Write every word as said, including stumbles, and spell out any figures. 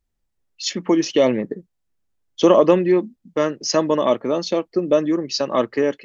Hiçbir polis gelmedi. Sonra adam diyor ben sen bana arkadan çarptın. Ben diyorum ki sen arkaya